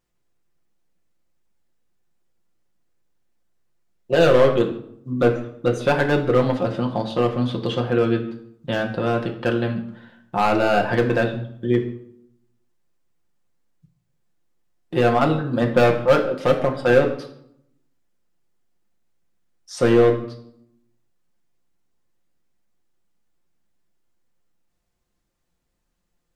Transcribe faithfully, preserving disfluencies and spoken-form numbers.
لا يا راجل، بس بس في حاجات دراما في ألفين وخمستاشر ألفين وستاشر حلوة جدا. يعني انت بقى تتكلم على الحاجات بتاعتهم كتير. يا معلم، انت اتفرجت اتفرجت على صياد؟ صياد.